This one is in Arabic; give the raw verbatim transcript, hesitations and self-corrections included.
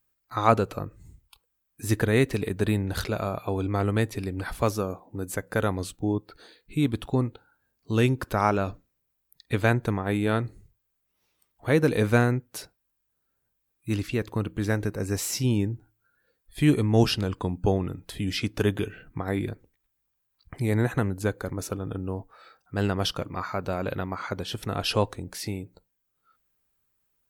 عادة ذكريات اللي قادرين نخلقها أو المعلومات اللي بنحفظها ونتذكرها مزبوط هي بتكون linked على event معين، وهيدا الإيفنت اللي فيها تكون represented as a scene فيه emotional component، فيه شي trigger معين. يعني نحن بنتذكر مثلا إنه عملنا مشكل مع حدا، لقنا مع حدا، شفنا a shocking scene،